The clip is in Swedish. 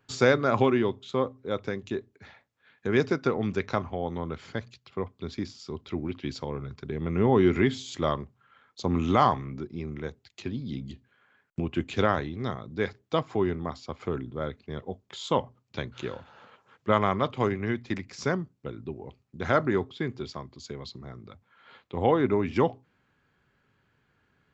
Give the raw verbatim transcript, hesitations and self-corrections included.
Sen har du ju också, jag tänker, jag vet inte om det kan ha någon effekt, förhoppningsvis och troligtvis har den inte det. Men nu har ju Ryssland som land inlett krig mot Ukraina. Detta får ju en massa följdverkningar också, tänker jag. Bland annat har ju nu till exempel då, det här blir också intressant att se vad som händer. Då har ju då Jock